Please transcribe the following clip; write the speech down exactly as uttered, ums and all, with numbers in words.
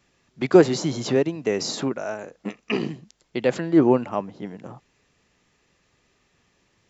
because you see he's wearing the suit ah it definitely won't harm him you know